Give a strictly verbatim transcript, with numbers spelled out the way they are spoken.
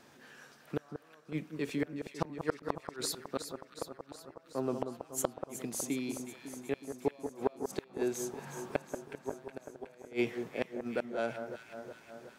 You, if you if you your photographers on the side, you can see you know, where the road is, and uh,